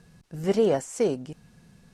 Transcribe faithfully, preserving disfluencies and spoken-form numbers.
Vresig.